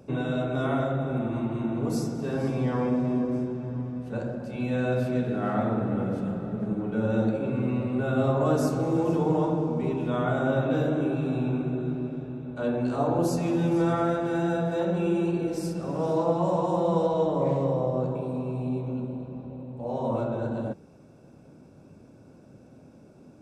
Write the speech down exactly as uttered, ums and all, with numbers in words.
معكم مستمعون فأتيا فرعون فقولا إنا رسول رب العالمين أن أرسل معنا بني إسرائيل قال